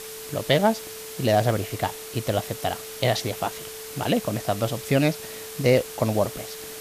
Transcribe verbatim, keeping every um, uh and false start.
Lo pegas y le das a verificar y te lo aceptará. Es así de fácil, ¿vale? Con estas dos opciones de con WordPress.